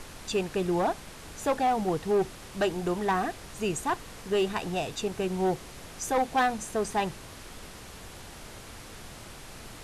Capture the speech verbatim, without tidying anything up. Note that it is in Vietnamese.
trên cây lúa, sâu keo mùa thu, bệnh đốm lá, rỉ sắt gây hại nhẹ trên cây ngô, sâu khoang, sâu xanh.